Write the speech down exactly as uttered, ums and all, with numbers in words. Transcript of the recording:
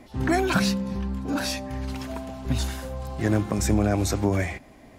Relax. Relax. Yan ang pangsimula mo sa buhay.